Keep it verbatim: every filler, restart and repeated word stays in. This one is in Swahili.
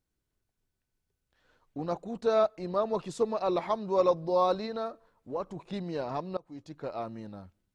unakuta imamu akisoma alhamdu ala dhalina watu kimya, hamna kuitika amina.